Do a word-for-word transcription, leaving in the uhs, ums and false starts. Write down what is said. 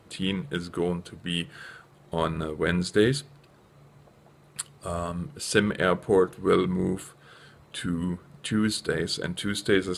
fourteen is going to be on uh, Wednesdays. Um, Sim Airport will move to Tuesdays, and Tuesdays is